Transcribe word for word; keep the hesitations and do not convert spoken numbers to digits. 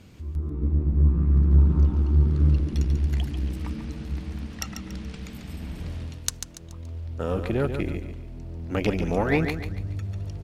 Okie dokie. Am I getting more ink?